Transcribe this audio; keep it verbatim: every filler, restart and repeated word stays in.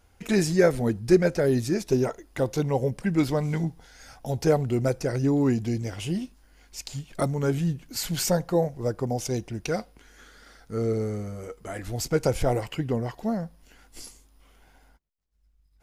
Les I A vont être dématérialisées, c'est-à-dire quand elles n'auront plus besoin de nous en termes de matériaux et d'énergie, ce qui, à mon avis, sous cinq ans, va commencer à être le cas, euh, bah, elles vont se mettre à faire leur truc dans leur coin. Hein.